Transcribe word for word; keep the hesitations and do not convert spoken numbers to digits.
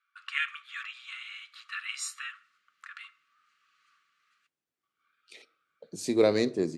che migliorie gli dareste? Capì? Sicuramente sì.